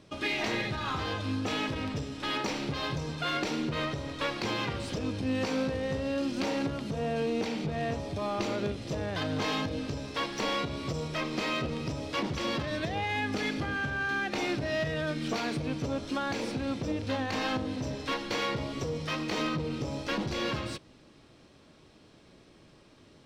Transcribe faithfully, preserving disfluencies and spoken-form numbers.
Snoopy lives in a very bad part of town, and everybody there tries to put my Snoopy down.